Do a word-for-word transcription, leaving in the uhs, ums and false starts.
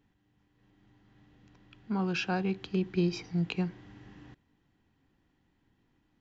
малышарики песенки